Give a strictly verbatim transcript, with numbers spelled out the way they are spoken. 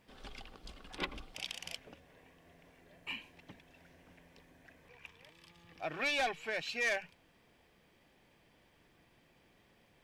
A real fish here.